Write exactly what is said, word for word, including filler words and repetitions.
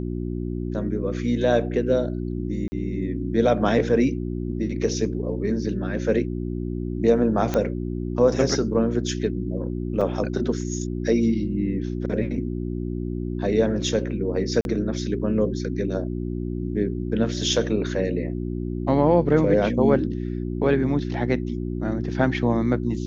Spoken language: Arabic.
كان بيبقى فيه لاعب كده بي- بيلعب معاه فريق بيكسبه او بينزل معاه فريق بيعمل معاه فرق. هو تحس ابراهيموفيتش كده، لو لو حطيته في اي فريق هيعمل شكل وهيسجل نفس الاجوان اللي هو بيسجلها ب- بنفس الشكل الخيالي يعني. هو هو ابراهيموفيتش هو فيعني ال... هو اللي بيموت في الحاجات دي، ما ما تفهمش هو مبني